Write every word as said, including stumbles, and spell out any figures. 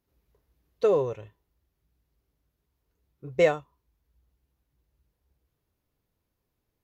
toren, bia,